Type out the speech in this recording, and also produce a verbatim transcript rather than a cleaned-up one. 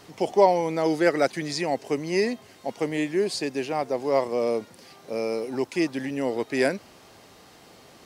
Pourquoi on a ouvert la Tunisie en premier? En premier lieu, c'est déjà d'avoir euh, euh, l'O K de l'Union européenne.